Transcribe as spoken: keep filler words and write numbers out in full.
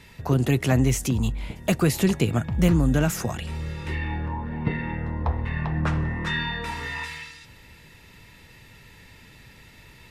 contro i clandestini. E questo è il tema del Mondo là fuori.